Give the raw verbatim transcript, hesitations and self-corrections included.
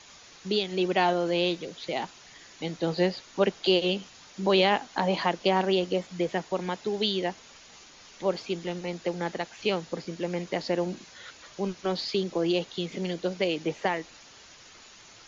bien librado de ello, o sea, entonces, ¿por qué voy a, a dejar que arriesgues de esa forma tu vida por simplemente una atracción, por simplemente hacer un, unos cinco, diez, quince minutos de, de salto?